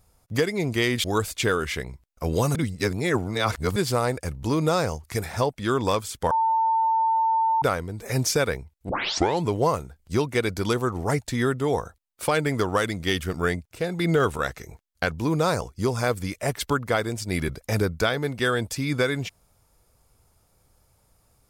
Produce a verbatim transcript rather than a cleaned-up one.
Getting engaged worth cherishing. A one of design at Blue Nile can help your love spark diamond and setting. From the one, you'll get it delivered right to your door. Finding the right engagement ring can be nerve-wracking. At Blue Nile, you'll have the expert guidance needed and a diamond guarantee that ensures